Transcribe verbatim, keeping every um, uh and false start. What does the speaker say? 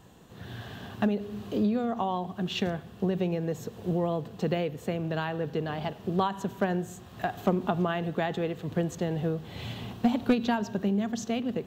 I mean, you're all, I'm sure, living in this world today, the same that I lived in. I had lots of friends uh, from, of mine who graduated from Princeton who, they had great jobs, but they never stayed with it